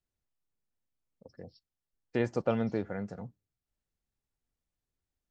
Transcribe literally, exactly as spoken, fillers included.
Ok. Sí, es totalmente diferente, ¿no?